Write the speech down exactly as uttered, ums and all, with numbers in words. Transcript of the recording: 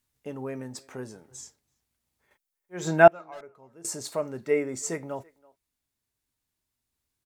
in women's prisons. Here's another article. This is from the Daily Signal.